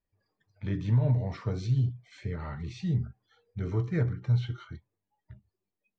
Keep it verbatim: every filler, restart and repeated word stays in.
Les dix membres ont choisi, fait rarissime, de voter à bulletin secret.